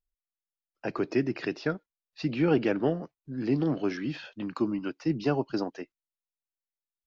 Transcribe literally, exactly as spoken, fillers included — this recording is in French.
À côté des chrétiens, figurent également les nombreux juifs d'une communauté bien représentée.